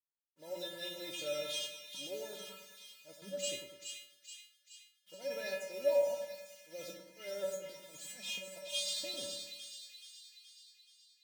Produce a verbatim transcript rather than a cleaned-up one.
known in English as Lord have mercy. So right away after the law, it was a prayer for the confession of sins.